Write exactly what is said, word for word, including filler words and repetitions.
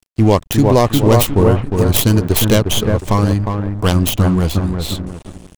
He walked two blocks westward and ascended the steps of a fine brownstone residence.